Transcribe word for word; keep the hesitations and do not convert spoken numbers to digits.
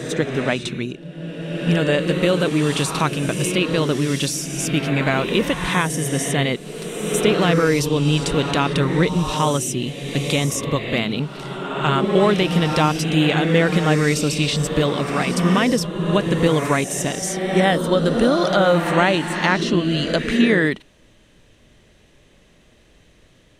restrict the right to read. You know, the, the bill that we were just talking about, the state bill that we were just speaking about, if it passes the Senate, state libraries will need to adopt a written policy against book banning, um, or they can adopt the American Library Association's Bill of Rights. Remind us what the Bill of Rights says. Yes, well, the Bill of Rights actually appeared